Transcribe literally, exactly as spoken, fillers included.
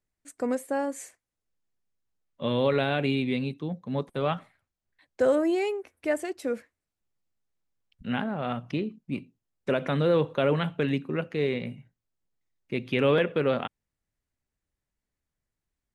¿Cómo estás? Hola Ari, bien, ¿y tú? ¿Cómo te va? ¿Todo bien? ¿Qué has hecho? Nada, aquí y- tratando de buscar unas películas que, que quiero ver, pero